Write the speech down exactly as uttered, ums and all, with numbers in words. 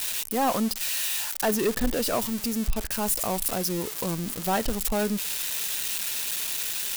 Ja, und also ihr könnt euch auch in diesem Podcast auf also ähm, weitere Folgen